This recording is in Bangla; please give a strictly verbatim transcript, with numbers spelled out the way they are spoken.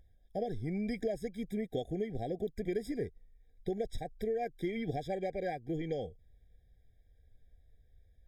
আমার হিন্দি ক্লাসে কি তুমি কখনোই ভালো করতে পেরেছিলে? তোমরা ছাত্ররা কেউই ভাষার ব্যাপারে আগ্রহী নও।